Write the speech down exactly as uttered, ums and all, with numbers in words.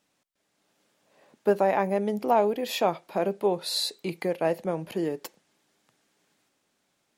Byddai angen mynd lawr i'r siop ar y bws i gyrraedd mewn pryd.